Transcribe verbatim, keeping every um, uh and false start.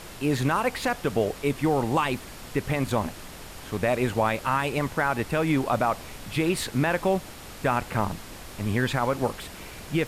is not acceptable if your life depends on it. So that is why I am proud to tell you about Jase Medical dot com. And here's how it works. You